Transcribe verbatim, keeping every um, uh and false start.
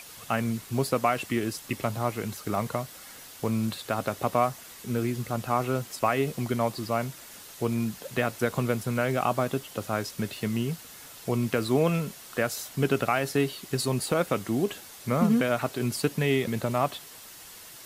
Ein Musterbeispiel ist die Plantage in Sri Lanka. Und da hat der Papa eine Riesenplantage, zwei, um genau zu sein. Und der hat sehr konventionell gearbeitet, das heißt mit Chemie. Und der Sohn, der ist Mitte dreißig, ist so ein Surfer-Dude. Ne? Mhm. Der hat in Sydney im Internat